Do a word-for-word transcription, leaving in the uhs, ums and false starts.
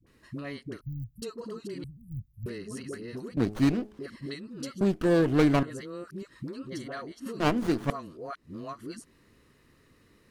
ngay từ chưa có thông tin về dịch covid mười chín, đến nguy cơ lây lan, những chỉ đạo phương án dự phòng